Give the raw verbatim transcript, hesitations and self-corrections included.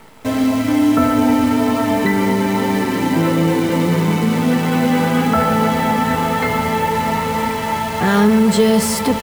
I'm just a